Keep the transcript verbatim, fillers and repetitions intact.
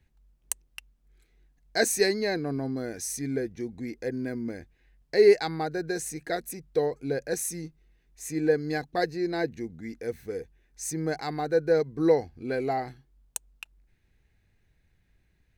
Esia nye nɔnɔme si le dzogoe ene me eye amadede sikatitɔ le esi si le mia kpadzi na dzogoe eve si me amadede blɔ le la.